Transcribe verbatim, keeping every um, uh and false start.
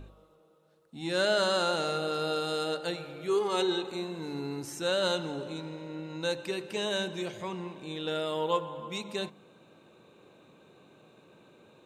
يا أيها الإنسان إنك كادح إلى ربك